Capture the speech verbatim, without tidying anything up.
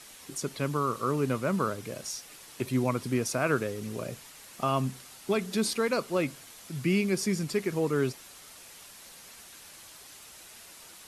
September or early November, I guess, if you want it to be a Saturday anyway. Um, like, just straight up, like, being a season ticket holder is